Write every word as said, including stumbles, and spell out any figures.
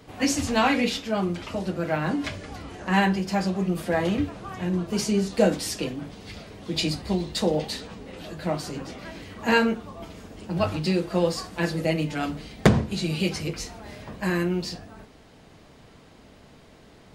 This is an Irish drum called a bodhrán, and it has a wooden frame, and this is goat skin, which is pulled taut across it. Um, and what you do, of course, as with any drum, is you hit it, and